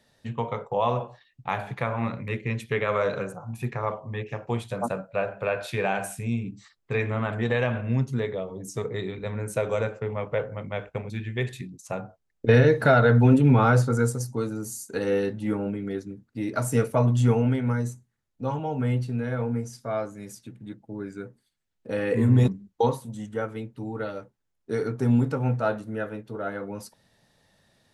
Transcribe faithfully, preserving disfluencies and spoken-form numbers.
de Coca-Cola. Aí ficava meio que a gente pegava as armas e ficava meio que apostando, sabe, para para atirar assim, treinando a mira, era muito legal. Isso, eu, eu lembrando disso agora, foi uma, uma, uma época muito divertida, sabe? É, cara, é bom demais fazer essas coisas é, de homem mesmo. E, assim, eu falo de homem, mas normalmente, né, homens fazem esse tipo de coisa. É, eu mesmo Uhum. gosto de, de aventura. Eu, eu tenho muita vontade de me aventurar em algumas coisas.